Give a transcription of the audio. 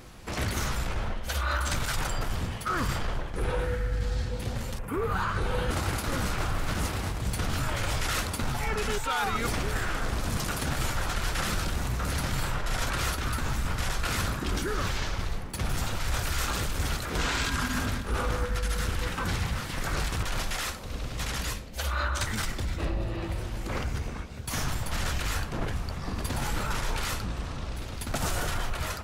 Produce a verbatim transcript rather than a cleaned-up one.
Enemy side of you.